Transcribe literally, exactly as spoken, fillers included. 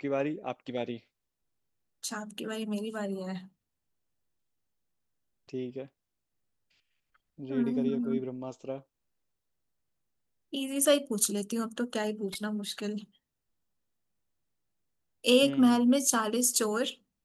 आपकी बारी, आपकी बारी। अच्छा, आपकी बारी, मेरी बारी है। ठीक है, रेडी करिए कोई हम्म ब्रह्मास्त्र। इजी सा ही पूछ लेती हूँ, अब तो क्या ही पूछना मुश्किल। एक हम्म। महल में चालीस चोर,